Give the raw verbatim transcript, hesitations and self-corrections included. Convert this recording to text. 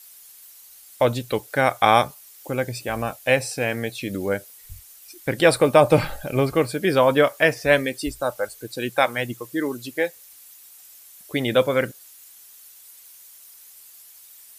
oggi tocca a quella che si chiama S M C due. Per chi ha ascoltato lo scorso episodio, S M C sta per specialità medico-chirurgiche, quindi dopo aver